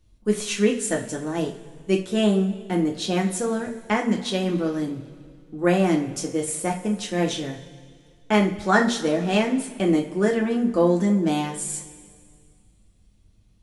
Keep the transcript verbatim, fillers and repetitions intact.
With shrieks of delight, the king and the chancellor and the chamberlain ran to this second treasure and plunged their hands in the glittering golden mass.